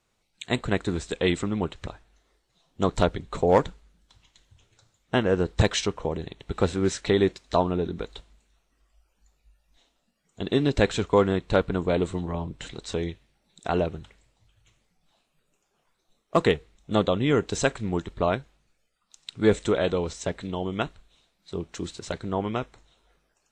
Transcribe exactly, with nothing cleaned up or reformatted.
and connect it with the A from the multiply. Now type in chord and add a texture coordinate, because we will scale it down a little bit. And in the texture coordinate, type in a value from around, let's say, eleven. Okay, now down here at the second multiply, we have to add our second normal map. So choose the second normal map,